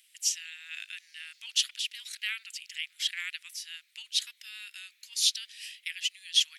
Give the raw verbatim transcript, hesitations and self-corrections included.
met uh, een uh, boodschappenspel gedaan. Dat iedereen moest raden wat uh, boodschappen uh, kosten. Er is nu een soort